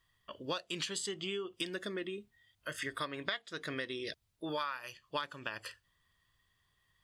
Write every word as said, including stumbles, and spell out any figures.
what interested you in the committee? If you're coming back to the committee, why? Why come back?